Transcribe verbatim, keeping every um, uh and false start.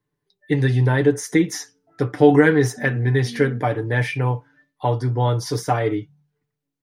In the United States, the program is administered by the National Audubon Society.